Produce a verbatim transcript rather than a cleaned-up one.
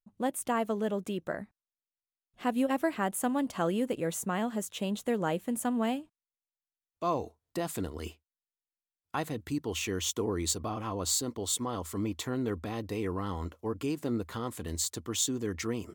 let's dive a little deeper. Have you ever had someone tell you that your smile has changed their life in some way? Oh, definitely. I've had people share stories about how a simple smile from me turned their bad day around or gave them the confidence to pursue their dream.